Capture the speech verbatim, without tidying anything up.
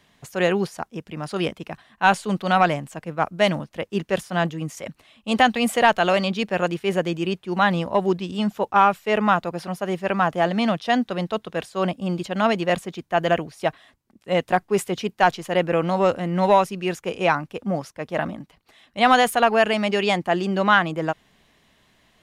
La storia russa e prima sovietica ha assunto una valenza che va ben oltre il personaggio in sé. Intanto in serata l'O N G per la difesa dei diritti umani O V D Info ha affermato che sono state fermate almeno centoventotto persone in diciannove diverse città della Russia. Eh, tra queste città ci sarebbero Novo, eh, Novosibirsk e anche Mosca, chiaramente. Veniamo adesso alla guerra in Medio Oriente, all'indomani della